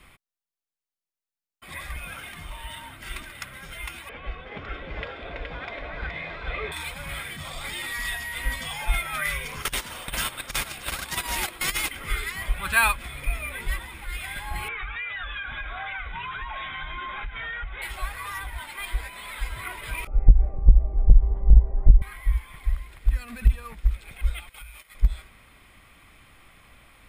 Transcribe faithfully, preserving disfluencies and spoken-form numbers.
Watch out. You're on video.